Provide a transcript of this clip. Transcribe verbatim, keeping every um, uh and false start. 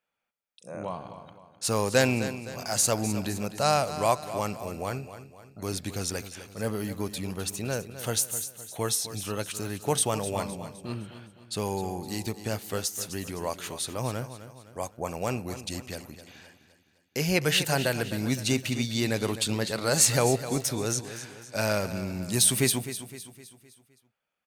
Wow. So then as a woman did mata Rock one oh one was because like whenever you go to university na first course introductory course one oh one. Mm-hmm. So Ethiopia first radio rock show ስለሆነ Rock one oh one with J P አልኩኝ ይሄ በሽታ እንዳለብኝ with J P ብዬ ነገሮችን መጨረስ ያወኩት was የሱ ፌስቡክ